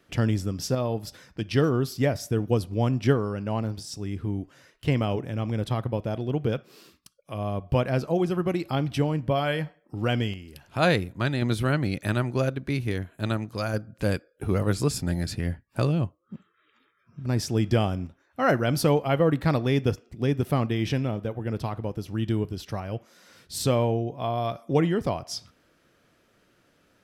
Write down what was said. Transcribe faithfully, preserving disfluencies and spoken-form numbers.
attorneys themselves, the jurors. Yes, there was one juror anonymously who came out, and I'm going to talk about that a little bit. Uh, but as always, everybody, I'm joined by Remy. Hi, my name is Remy, and I'm glad to be here, and I'm glad that whoever's listening is here. Hello. Nicely done. All right, Rem. So I've already kind of laid the laid the foundation uh, that we're going to talk about this redo of this trial. So uh, what are your thoughts?